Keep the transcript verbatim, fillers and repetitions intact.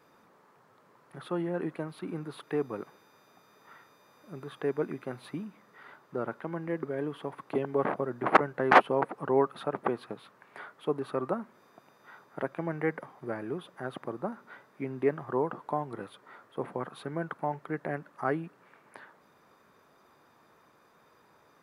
So here you can see in this table, in this table you can see the recommended values of camber for different types of road surfaces. So these are the recommended values as per the Indian Road Congress. So for cement, concrete and I